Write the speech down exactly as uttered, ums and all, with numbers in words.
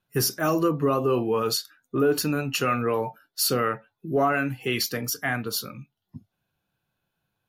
His elder brother was Lieutenant General Sir Warren Hastings Anderson.